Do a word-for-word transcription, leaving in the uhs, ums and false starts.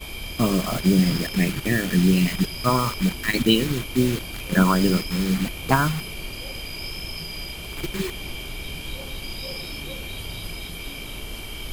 Ờ, ở nhà dạo này á, ở nhà chỉ có một hai tiếng thôi chứ ra ngoài đường thì lạnh lắm.